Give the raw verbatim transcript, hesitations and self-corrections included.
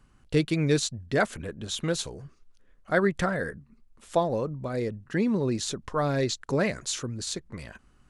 Taking this definite dismissal, I retired, followed by a dreamily surprised glance from the sick man.